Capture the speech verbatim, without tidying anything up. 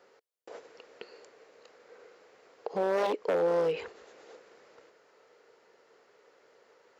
ой ой